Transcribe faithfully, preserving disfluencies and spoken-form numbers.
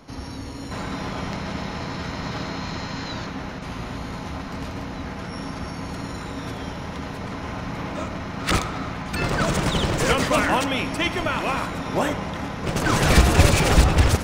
On me! Take him out! Wow. What?